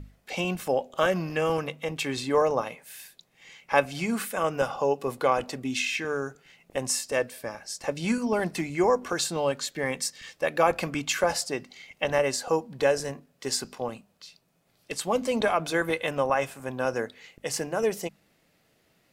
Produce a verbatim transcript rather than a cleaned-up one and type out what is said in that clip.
painful unknown enters your life, have you found the hope of God to be sure and steadfast? Have you learned through your personal experience that God can be trusted and that his hope doesn't disappoint? It's one thing to observe it in the life of another. It's another thing